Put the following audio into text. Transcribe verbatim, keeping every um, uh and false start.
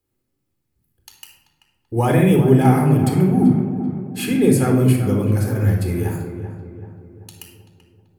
Wane ne Bola Ahmed Tinubu? Shi ne sabon shugaban ƙasar Najeriya.